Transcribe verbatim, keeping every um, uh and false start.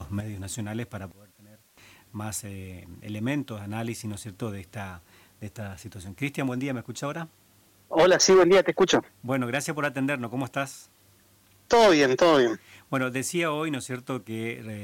medios nacionales para poder tener más eh, elementos de análisis, ¿no es cierto?, de esta, de esta situación. Cristian, buen día, ¿me escucha ahora? Hola, sí, buen día, te escucho. Bueno, gracias por atendernos, ¿cómo estás? Todo bien, todo bien. Bueno, decía hoy, ¿no es cierto?, que... Eh,